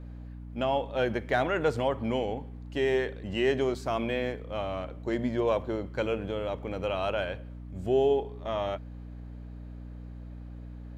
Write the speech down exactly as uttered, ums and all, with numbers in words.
now the camera does not know कि ये जो सामने uh, कोई भी जो आपके कलर जो आपको नज़र आ रहा है वो uh,